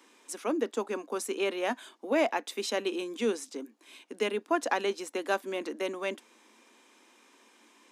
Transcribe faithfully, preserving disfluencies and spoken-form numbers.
from the Tokyo Mkosi area were artificially induced. The report alleges the government then went